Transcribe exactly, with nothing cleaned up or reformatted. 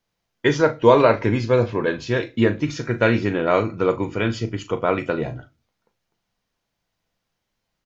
És l'actual arquebisbe de Florència i antic secretari general de la Conferència Episcopal Italiana.